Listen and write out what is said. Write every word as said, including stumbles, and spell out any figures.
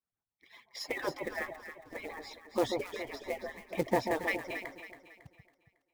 Zer ote da, beraz, posible izena eta zergatik?